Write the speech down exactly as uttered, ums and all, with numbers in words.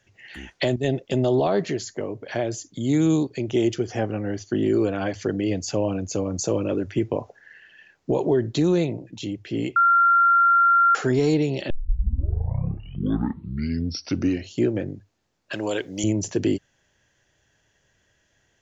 And then in the larger scope, as you engage with Heaven on Earth for you and I for me and so on and so on and so on, other people, what we're doing, G P, creating a what it means to be a human and what it means to be